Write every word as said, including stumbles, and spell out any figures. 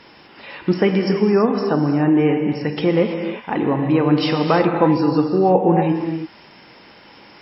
Msaidizi huyo Samoyane Msekele aliwaambia waandishi wa habari kwa mzozo huo una